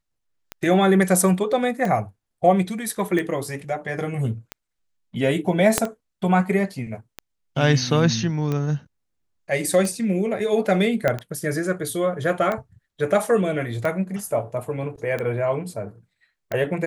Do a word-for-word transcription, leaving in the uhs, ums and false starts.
Tem uma alimentação totalmente errada. Come tudo isso que eu falei pra você que dá pedra no rim. E aí começa a tomar creatina. Aí só E estimula, né? aí só estimula. E- Ou também, cara, tipo assim, às vezes a pessoa já tá, já tá formando ali, já tá com cristal, tá formando pedra já, ela não sabe. Aí acontece